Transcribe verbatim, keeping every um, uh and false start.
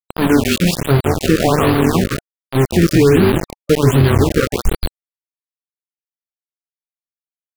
et le Fils qui est en nous, et qui est originaire de